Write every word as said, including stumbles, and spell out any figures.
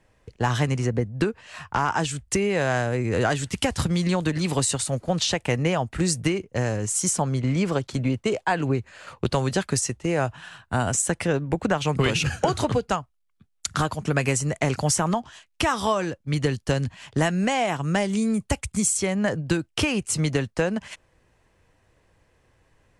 La reine Elisabeth deux a ajouté, euh, ajouté quatre millions de livres sur son compte chaque année, en plus des euh, six cent mille livres qui lui étaient alloués. Autant vous dire que c'était euh, un sacré, beaucoup d'argent de oui. poche. Autre potin, raconte le magazine Elle, concernant Carol Middleton, la mère maligne tacticienne de Kate Middleton.